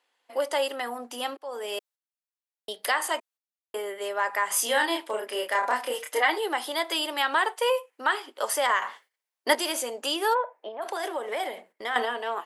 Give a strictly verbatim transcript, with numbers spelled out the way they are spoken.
Me cuesta irme un tiempo de mi casa de, de vacaciones porque capaz que extraño. Imagínate irme a Marte, más, o sea, no tiene sentido y no poder volver. No, no, no.